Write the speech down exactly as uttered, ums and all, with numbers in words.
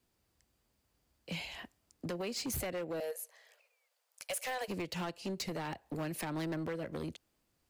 the way she said it was, it's kind of like if you're talking to that one family member that really